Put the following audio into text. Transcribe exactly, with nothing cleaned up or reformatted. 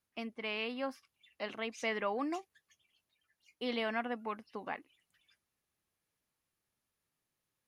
entre ellos el rey Pedro primero y Leonor de Portugal.